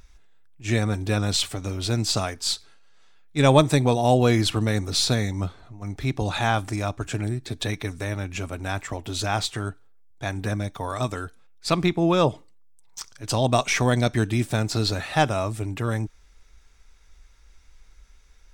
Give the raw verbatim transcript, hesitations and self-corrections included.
Jim and Dennis, for those insights. You know, one thing will always remain the same. When people have the opportunity to take advantage of a natural disaster, pandemic, or other, some people will. It's all about shoring up your defenses ahead of and during